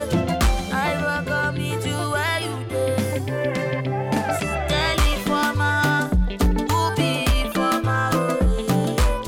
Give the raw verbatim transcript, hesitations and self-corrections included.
I welcome me to where you did. So tell it for my, who be for my,